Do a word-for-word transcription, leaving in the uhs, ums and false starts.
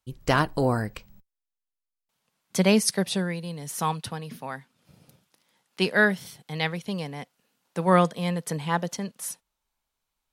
dot org. Today's scripture reading is Psalm twenty-four. The earth and everything in it, the world and its inhabitants,